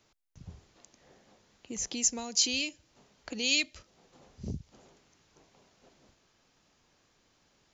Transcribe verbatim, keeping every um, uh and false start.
кис кис молчи клип